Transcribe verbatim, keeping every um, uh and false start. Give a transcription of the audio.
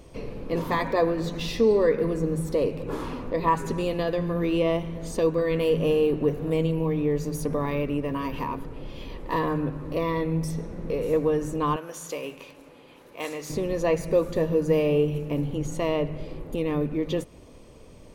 In fact, I was sure it was a mistake. There has to be another Maria sober in A A with many more years of sobriety than I have. Um, and it was not a mistake. And as soon as I spoke to Jose and he said, you know, you're just